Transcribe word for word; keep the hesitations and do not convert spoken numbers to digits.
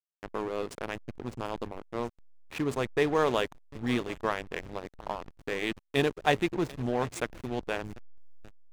Rose, and I think it was Niall DeMarco. She was like, they were like really grinding like on stage, and it, I think it was more sexual than